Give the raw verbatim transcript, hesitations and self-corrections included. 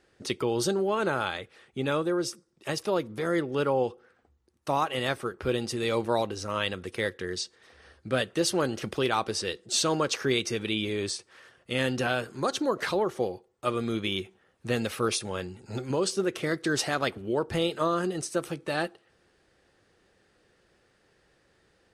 Tentacles in one eye. You know, there was, I feel like very little thought and effort put into the overall design of the characters. But this one, complete opposite. So much creativity used, and uh, much more colorful of a movie than the first one. Most of the characters have like war paint on and stuff like that.